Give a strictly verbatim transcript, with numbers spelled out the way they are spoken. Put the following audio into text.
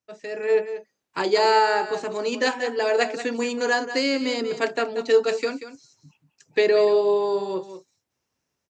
hacer allá cosas bonitas. La verdad es que soy muy ignorante, me, me falta mucha educación, pero